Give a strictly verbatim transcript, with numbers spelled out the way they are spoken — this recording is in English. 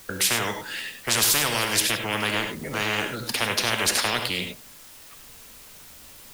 too. Because you'll see a lot of these people when they get they kind of tag as cocky.